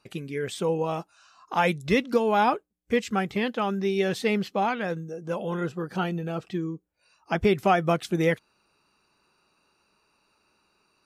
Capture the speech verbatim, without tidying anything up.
hiking gear. So uh, I did go out, pitch my tent on the uh, same spot, and the, the owners were kind enough to, I paid five bucks for the extra.